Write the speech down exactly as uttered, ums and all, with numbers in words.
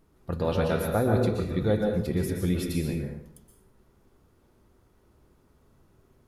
продолжать отстаивать и продвигать интересы Палестины.